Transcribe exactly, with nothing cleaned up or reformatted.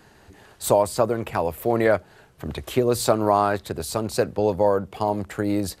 saw Southern California from Tequila Sunrise to the Sunset Boulevard palm trees